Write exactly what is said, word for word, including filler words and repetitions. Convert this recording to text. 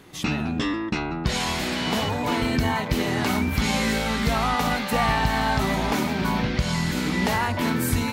Schman. Oh, and I can feel you're down, and I can see